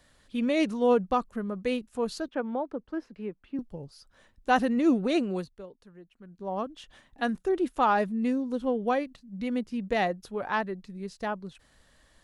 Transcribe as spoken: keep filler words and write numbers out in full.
He made Lord Buckram abate for such a multiplicity of pupils that a new wing was built to Richmond Lodge, and thirty-five new little white dimity beds were added to the establishment.